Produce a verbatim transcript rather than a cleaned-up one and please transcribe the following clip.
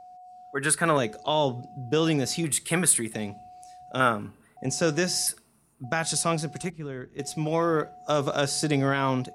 we're just kind of like all building this huge chemistry thing. Um, and so this batch of songs in particular, it's more of us sitting around